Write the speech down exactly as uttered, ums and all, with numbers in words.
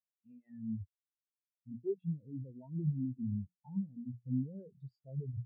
And unfortunately, the longer the meeting went on, the more it just started to